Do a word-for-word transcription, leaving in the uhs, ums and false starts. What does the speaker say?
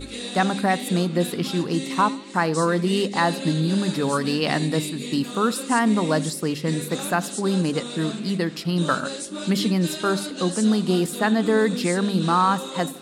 Democrats made this issue a top priority as the new majority, and this is the first time the legislation successfully made it through either chamber. Michigan's first openly gay senator, Jeremy Moss, has